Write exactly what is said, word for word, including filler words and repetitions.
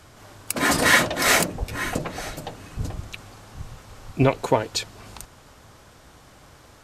Not quite.